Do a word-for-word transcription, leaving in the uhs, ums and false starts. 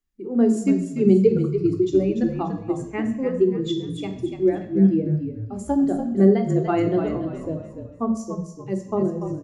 The almost superhuman difficulties which lay in the path of this handful of Englishmen scattered throughout India are summed up in a letter by another officer, Hodson, as follows.